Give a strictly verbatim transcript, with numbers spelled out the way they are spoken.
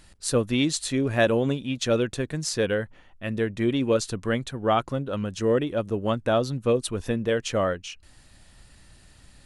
So these two had only each other to consider, and their duty was to bring to Rockland a majority of the one thousand votes within their charge.